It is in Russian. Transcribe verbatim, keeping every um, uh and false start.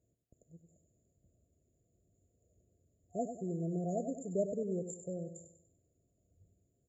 Афина, мы рады тебя приветствовать.